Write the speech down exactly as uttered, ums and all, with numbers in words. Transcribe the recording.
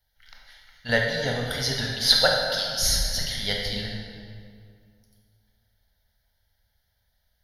La bille a reprisé de Miss Watkins, s'écria-t-il.